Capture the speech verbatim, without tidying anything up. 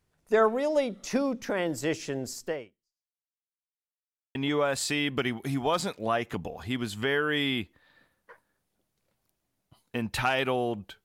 There are really two transition states. In U S C, but he he wasn't likable. He was very entitled,